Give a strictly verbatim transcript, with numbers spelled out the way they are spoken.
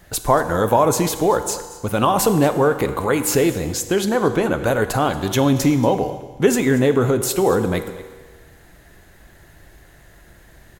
As partner of Odyssey Sports. With an awesome network and great savings, there's never been a better time to join T-Mobile. Visit your neighborhood store to make the